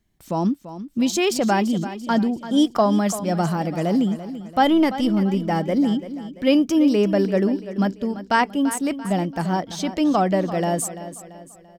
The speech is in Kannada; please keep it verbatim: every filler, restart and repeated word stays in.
ಫಾರ್ಮ್, ವಿಶೇಷವಾಗಿ ಅದು ಇ-ಕಾಮರ್ಸ್ ವ್ಯವಹಾರಗಳಲ್ಲಿ ಪರಿಣತಿ ಹೊಂದಿದ್ದಾದಲ್ಲಿ, ಪ್ರಿಂಟಿಂಗ್ ಲೇಬಲ್ಗಳು ಮತ್ತು ಪ್ಯಾಕಿಂಗ್ ಸ್ಲಿಪ್‌ಗಳಂತಹ ಶಿಪ್ಪಿಂಗ್ ಆರ್ಡರ್‌ಗಳ